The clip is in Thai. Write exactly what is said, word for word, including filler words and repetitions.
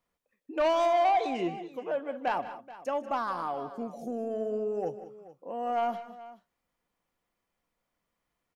น้อยก็เป็นเป็นแบบเจ้าบ่าวคูคูเออ